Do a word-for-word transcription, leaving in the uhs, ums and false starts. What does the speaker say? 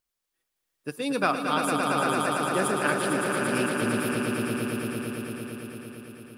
The thing about Casa de Papel is it doesn't actually create anything.